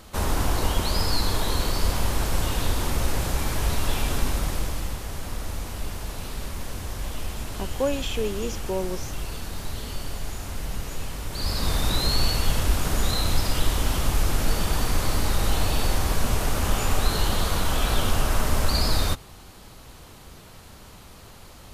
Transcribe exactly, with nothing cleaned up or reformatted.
Какой еще есть голос?